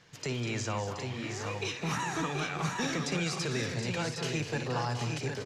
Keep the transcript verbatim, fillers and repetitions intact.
fifteen years old, fifteen years old. Wow. It continues to live, and you've got to keep it alive and keep it